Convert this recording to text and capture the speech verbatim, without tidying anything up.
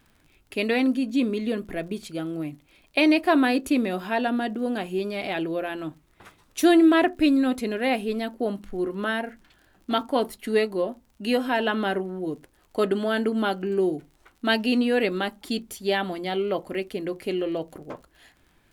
kendo en gi ji milion prabich gang'wen. En e kama itime ohala maduong' ahinya e alworano. Chuny mar pinyno otenore ahinya kuom pur mar makoth chuego gi ohala mar wuoth kod mwandu mag lowo, ma gin yore ma kit yamo nyalo lokore kendo kelo lokruok.